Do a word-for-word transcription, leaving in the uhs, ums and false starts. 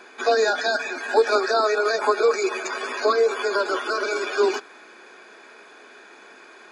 Twoja utworzała jeden po drugi, twoje przygotowane